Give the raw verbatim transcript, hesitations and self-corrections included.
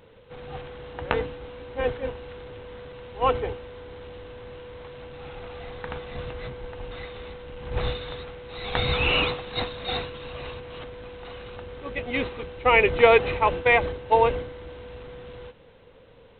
Okay. Attention. Launching. Still getting used to trying to judge how fast to pull it.